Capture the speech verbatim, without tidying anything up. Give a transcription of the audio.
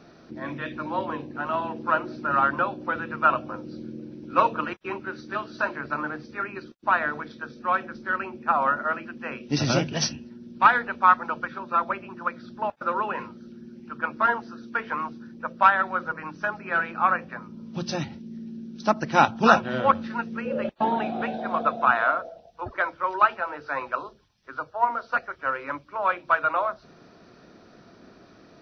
And at the moment, on all fronts, there are no further developments. Locally, interest still centers on the mysterious fire which destroyed the Sterling Tower early today. This is uh-huh. it, listen. Fire department officials are waiting to explore the ruins. To confirm suspicions, the fire was of incendiary origin. What's that? Stop the car. Pull up. Unfortunately, the only victim of the fire, who can throw light on this angle, is a former secretary employed by the North...